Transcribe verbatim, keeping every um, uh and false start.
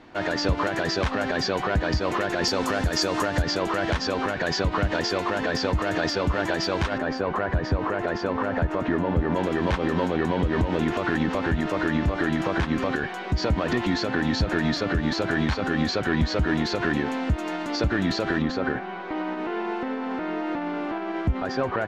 Crack I sell crack I sell crack I sell crack I sell crack I sell crack I sell crack I sell crack I sell crack I sell crack I sell crack I sell crack I sell crack I sell crack I sell crack I sell crack I sell crack I fuck your mama your mama your mama your mama your mama your mama you fucker you fucker you fucker you fucker you fucker you fucker suck my dick you sucker you sucker you sucker you sucker you sucker you sucker you sucker you sucker you sucker you sucker you sucker I sell crack